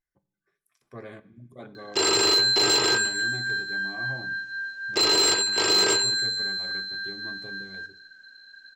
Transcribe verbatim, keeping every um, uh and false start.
Por ejemplo, cuando en esa empresa que me vi una que se llamaba Home, me gustó mucho, no sé por qué, pero la repetí un montón de veces.